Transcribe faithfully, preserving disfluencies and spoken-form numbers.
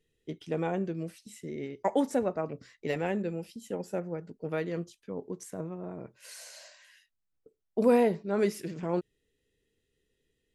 Et puis la marraine de mon fils est... En Haute-Savoie, pardon. Et la marraine de mon fils est en Savoie. Donc on va aller un petit peu en Haute-Savoie. Ouais, non mais... Enfin,